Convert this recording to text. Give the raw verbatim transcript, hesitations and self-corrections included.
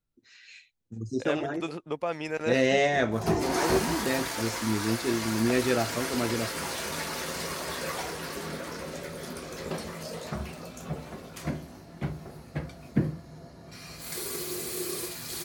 Vocês É são muito mais. do- dopamina, né? É, vocês são mais energéticos, assim, a gente, minha geração, que é uma geração.